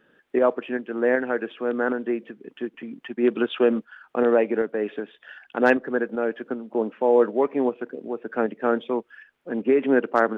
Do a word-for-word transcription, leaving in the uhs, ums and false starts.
the opportunity to learn how to swim and indeed to, to, to, to be able to swim on a regular basis. And I'm committed now to going forward, working with the, with the County Council, engaging with the Department